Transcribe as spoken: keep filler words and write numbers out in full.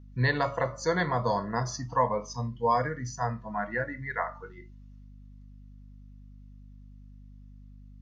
Nella frazione Madonna si trova il santuario di Santa Maria dei Miracoli.